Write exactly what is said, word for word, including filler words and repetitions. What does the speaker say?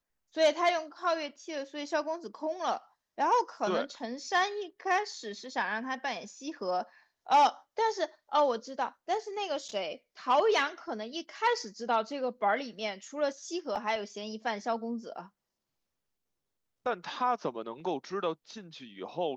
所以他用皓月踢了，所以萧公子空了。然后可能陈山一开始是想让他扮演西河，哦，但是哦我知道，但是那个谁陶阳可能一开始知道这个本里面除了西河还有嫌疑犯萧公子。但他怎么能够知道进去以后